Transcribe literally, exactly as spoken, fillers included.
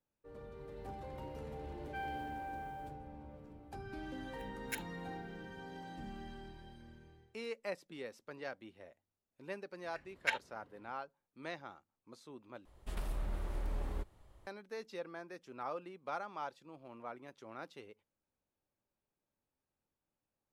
ਇਹ S P S Punjabi ਹੈ। ਲਿੰਦ ਪੰਜਾਬ ਦੀ ਖਬਰਸਾਰ ਦੇ ਨਾਲ ਮੈਂ ਹਾਂ ਮਸੂਦ ਮਲਿਕ। ਸੈਨੇਟ ਦੇ ਚੇਅਰਮੈਨ ਦੇ ਚੁਣਾਵ ਲਈ ਬਾਰਾਂ ਮਾਰਚ ਨੂੰ ਹੋਣ ਵਾਲੀਆਂ ਚੋਣਾਂ 'ਚ